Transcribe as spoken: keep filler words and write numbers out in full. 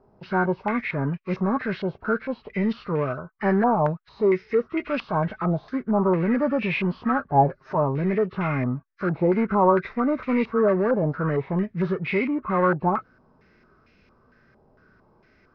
satisfaction with mattresses purchased in-store. And now, save fifty percent on the Sleep Number Limited Edition Smart Bed for a limited time. For J D Power twenty twenty-three award information, visit j d power dot com.